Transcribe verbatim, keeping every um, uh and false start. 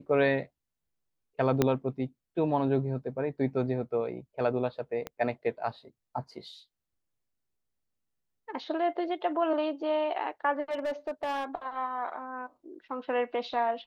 করে খেলাধুলার প্রতি একটু মনোযোগী হতে পারি। তুই তো যেহেতু এই খেলাধুলার সাথে কানেক্টেড আসি আছিস। আসলে তুই যেটা বললি যে আহ, কাজের ব্যস্ততা বা আহ, সংসারের প্রেশার